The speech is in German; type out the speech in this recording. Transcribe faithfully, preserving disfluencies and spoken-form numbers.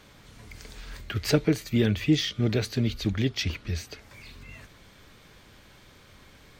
Du zappelst wie ein Fisch, nur dass du nicht so glitschig bist.